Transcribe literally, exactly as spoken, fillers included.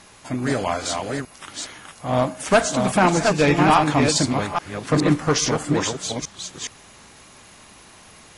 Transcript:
often realized. Uh, threats to the family today do not come simply from impersonal forces.